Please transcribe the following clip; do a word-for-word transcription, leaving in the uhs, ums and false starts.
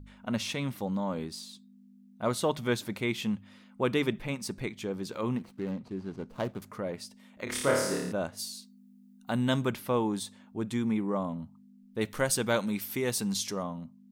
and a shameful noise. Our sort of versification, where David paints a picture of his own experiences as a type of Christ, expresses it thus: Unnumbered foes would do me wrong. They press about me fierce and strong.